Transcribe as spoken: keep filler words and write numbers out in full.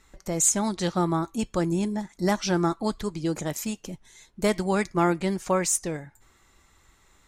Adaptation du roman éponyme, largement autobiographique, d'Edward Morgan Forster.